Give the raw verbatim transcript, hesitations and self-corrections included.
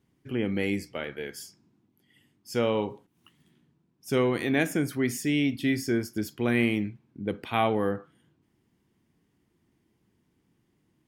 simply amazed by this. So, so in essence, we see Jesus displaying the power